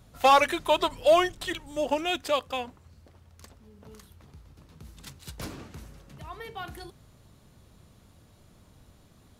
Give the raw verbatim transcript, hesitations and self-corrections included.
Farkı kodum on kill muhuna çakam. Ama hep arkalı.